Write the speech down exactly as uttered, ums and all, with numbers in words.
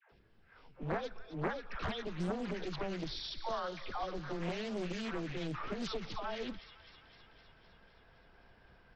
What, what kind of movement is going to spark out of the main leader being crucified